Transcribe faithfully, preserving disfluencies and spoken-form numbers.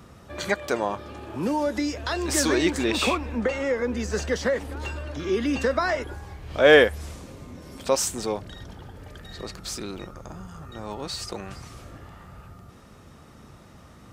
Schmeckt immer. Nur die angesehensten so Kunden beehren dieses Geschäft. Die Elite weit. Ey. Was ist das denn so? So, was gibt's denn? Ah, eine Rüstung.